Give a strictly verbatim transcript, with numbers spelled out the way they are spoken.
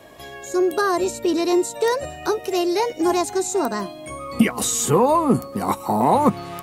Som bare spiller en stund om kvelden når jeg skal sove. Jaså? Jaha.